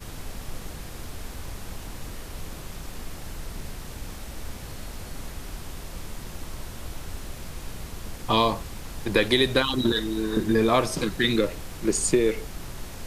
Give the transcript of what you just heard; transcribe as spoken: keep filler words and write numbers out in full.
اه، ده جيل الدعم لل- للارسنال فينجر، للسير.